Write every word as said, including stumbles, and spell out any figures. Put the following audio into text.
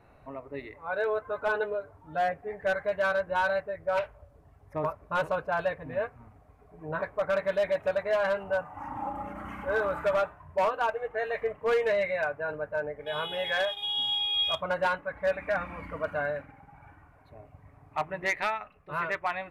बताइए। अरे वो तो कान लाइटिंग करके जा रहे जा रहे थे हाँ शौचालय के लिए, नाक पकड़ के लेके चले गया है अंदर। उसके बाद बहुत आदमी थे लेकिन कोई नहीं गया जान बचाने के लिए, हम ही गए अपना जान पर खेल के हम उसको बचाए। अच्छा, आपने देखा तो हाँ। सीधे पानी में